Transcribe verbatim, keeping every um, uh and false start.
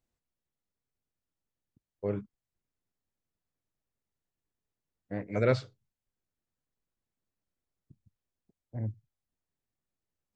قول. مم. مدرسة. مم.